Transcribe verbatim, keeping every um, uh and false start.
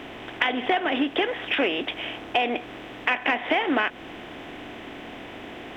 alisema he came straight and akasema